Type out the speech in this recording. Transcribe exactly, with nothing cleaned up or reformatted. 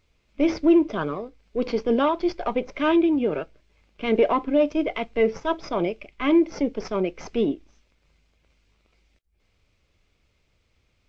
This wind tunnel, which is the largest of its kind in Europe, can be operated at both subsonic and supersonic speeds.